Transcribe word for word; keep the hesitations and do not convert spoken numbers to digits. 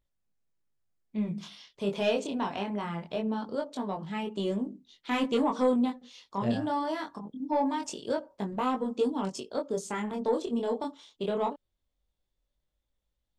Ừm, thế thế chị bảo em là em ờ, ướp trong vòng hai tiếng, hai tiếng hoặc hơn nha. Có những Dạ. nơi á, có những hôm á chị ướp tầm ba bốn tiếng, hoặc là chị ướp từ sáng đến tối chị mới nấu cơ. Thì đâu đó